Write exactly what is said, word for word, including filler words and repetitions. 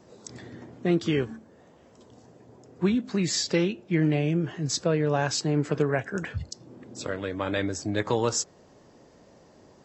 Thank you. Will you please state your name and spell your last name for the record? Certainly. My name is Nicholas